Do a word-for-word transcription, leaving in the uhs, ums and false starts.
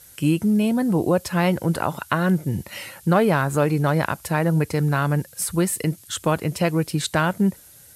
gegennehmen, beurteilen und auch ahnden. Neujahr soll die neue Abteilung mit dem Namen Swiss Sport Integrity starten.